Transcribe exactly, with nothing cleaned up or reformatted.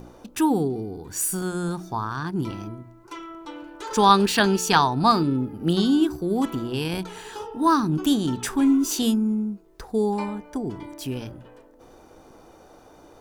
祝思华年。庄生晓梦迷蝴蝶，望帝春心托杜鹃。